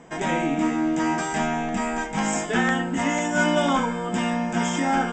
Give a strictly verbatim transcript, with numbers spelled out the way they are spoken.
Standing alone in the shadows.